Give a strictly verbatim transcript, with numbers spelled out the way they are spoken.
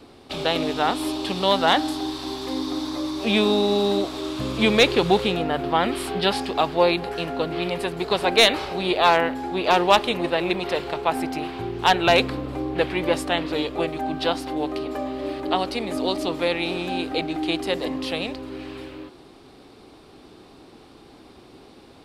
dine with us to know that you you make your booking in advance, just to avoid inconveniences, because again we are we are working with a limited capacity, unlike the previous times when you could just walk in. Our team is also very educated and trained.